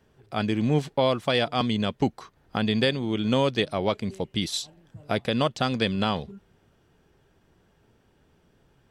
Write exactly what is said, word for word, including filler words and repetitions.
and remove all firearms in Apuk, and then we will know they are working for peace. I cannot thank them now.